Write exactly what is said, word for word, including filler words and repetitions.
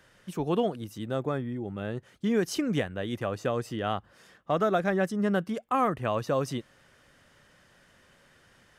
艺术活动以及呢关于我们音乐庆典的一条消息啊。好的，来看一下今天的第二条消息。